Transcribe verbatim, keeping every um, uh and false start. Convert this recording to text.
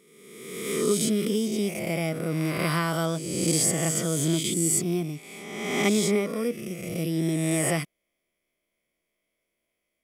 Lidí, které promrhával, když se vracel z noční směny. Ani žné polibky, kterými mě zahrál.